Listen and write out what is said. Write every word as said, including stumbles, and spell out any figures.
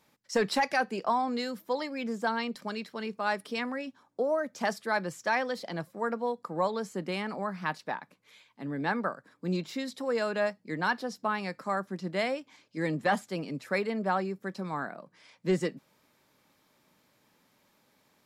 So check out the all-new, fully redesigned twenty twenty-five Camry or test drive a stylish and affordable Corolla sedan or hatchback. And remember, when you choose Toyota, you're not just buying a car for today, you're investing in trade-in value for tomorrow. Visit